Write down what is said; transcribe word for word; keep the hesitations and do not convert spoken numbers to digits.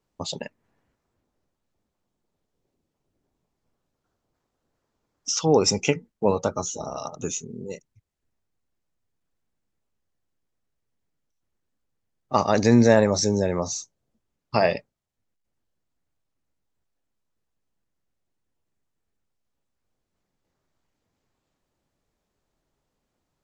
ましたね。そうですね。結構な高さですね。あ、あ全然あります。全然あります。はい。